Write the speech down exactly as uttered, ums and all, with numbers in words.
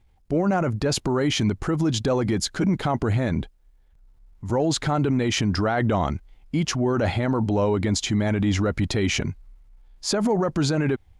Born out of desperation the privileged delegates couldn't comprehend. Vroll's condemnation dragged on, each word a hammer blow against humanity's reputation. Several representatives